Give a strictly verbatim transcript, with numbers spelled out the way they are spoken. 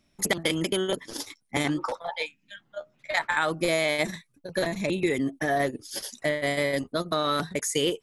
定呢個誒我哋教嘅嗰個起源誒誒嗰個歷史。